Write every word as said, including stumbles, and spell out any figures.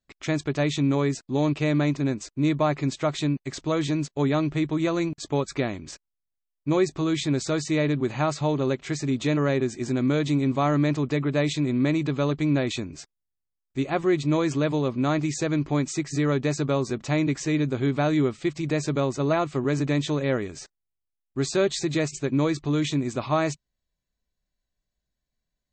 transportation noise, lawn care maintenance, nearby construction, explosions, or young people yelling sports games. Noise pollution associated with household electricity generators is an emerging environmental degradation in many developing nations. The average noise level of ninety-seven point six zero decibels obtained exceeded the W H O value of fifty decibels allowed for residential areas. Research suggests that noise pollution is the highest